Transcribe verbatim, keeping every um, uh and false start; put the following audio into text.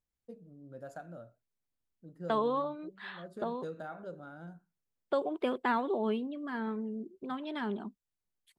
thích người ta sẵn rồi. Bình Tớ thường cũng, cũng nói tớ chuyện tếu táo được mà. tớ cũng tếu táo rồi, nhưng mà nói như nào nhở,